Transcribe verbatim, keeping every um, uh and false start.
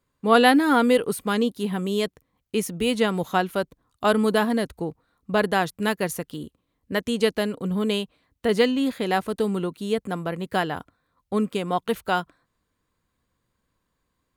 مولانا عامر عثمانی کی حمیت اس بے جا مخالفت اور مداہنت کو برداشت نہ کر سکی نتیجتاً انہوں نے تجلی خلافت و ملوکیت نمبر نکالا ان کے موقف کا